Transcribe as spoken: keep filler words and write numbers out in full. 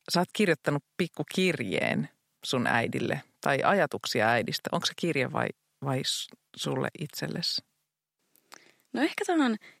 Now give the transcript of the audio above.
sä oot kirjoittanut pikkukirjeen sun äidille tai ajatuksia äidistä. Onko se kirje vai, vai sulle itsellesi? No ehkä tuohon